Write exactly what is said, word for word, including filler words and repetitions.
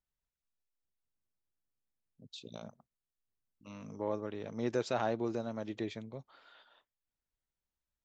अच्छा। हम्म बहुत बढ़िया, मेरी तरफ से हाई बोल देना मेडिटेशन को।